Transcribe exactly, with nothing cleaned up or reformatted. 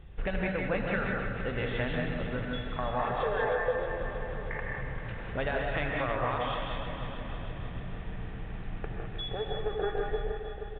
It's going to be the winter edition of this car wash. My dad's paying for a wash.